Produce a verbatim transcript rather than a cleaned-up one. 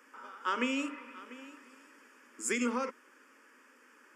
আমি জিলহজ